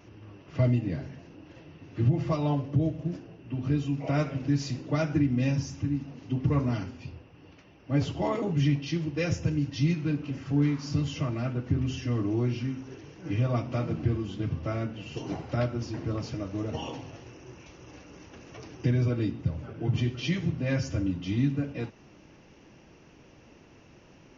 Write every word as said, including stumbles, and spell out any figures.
familiares. Eu vou falar um pouco do resultado desse quadrimestre do PRONAF. Mas qual é o objetivo desta medida que foi sancionada pelo senhor hoje e relatada pelos deputados, deputadas e pela senadora Tereza Leitão? O objetivo desta medida é